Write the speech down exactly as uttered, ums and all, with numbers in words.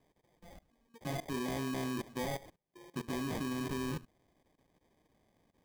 After Longman's death, the Burmese